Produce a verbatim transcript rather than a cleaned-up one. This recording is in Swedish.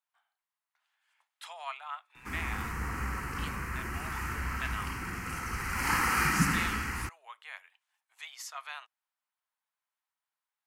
Tala med, inte om en annan. Ställ frågor, visa vän.